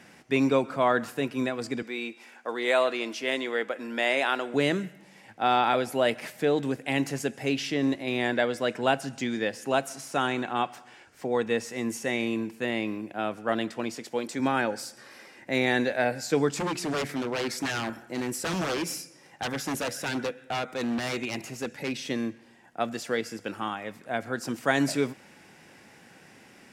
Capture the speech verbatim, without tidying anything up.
bingo card thinking that was going to be a reality in January, but in May, on a whim, uh, I was like filled with anticipation, and I was like, let's do this. Let's sign up for this insane thing of running twenty-six point two miles. And uh, so we're two weeks away from the race now, and in some ways, ever since I signed up in May, the anticipation of this race has been high. I've, I've heard some friends who have